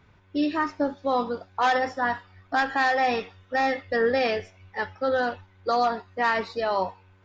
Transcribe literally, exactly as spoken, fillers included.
He has performed with artists like Macaulay, Glen Velez and Claudio Lo Celso.